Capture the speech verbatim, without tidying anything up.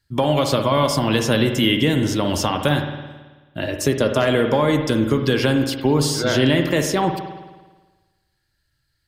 bon receveur si on laisse aller T. Higgins, là, on s'entend. Euh, tu sais, t'as Tyler Boyd, t'as une couple de jeunes qui poussent. Ouais. J'ai l'impression que